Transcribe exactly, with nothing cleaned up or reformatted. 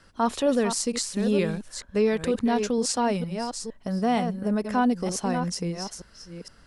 After their sixth year, they are taught natural science, and then the mechanical sciences.